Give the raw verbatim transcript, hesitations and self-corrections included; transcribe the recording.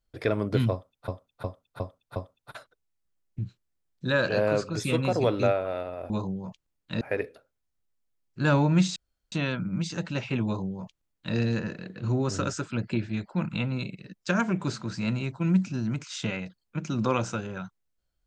كده امم بنضيفها ها ها ها ها لا، آه، كسكس يعني بالسكر زي كيف. ولا وهو حرق؟ لا، هو مش مش أكلة حلوة. هو آه، هو مم. سأصف لك كيف يكون. يعني تعرف الكسكس يعني يكون مثل مثل الشعير، مثل ذرة صغيرة.